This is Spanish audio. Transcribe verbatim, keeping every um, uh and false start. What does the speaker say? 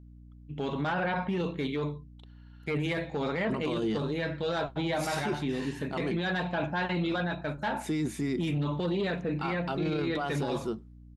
por más rápido que yo quería correr, no ellos podía. corrían todavía más rápido y sentía que me iban a alcanzar y me iban a alcanzar sí, sí. y no podía, sentía a, a mí me pasa temor. Eso.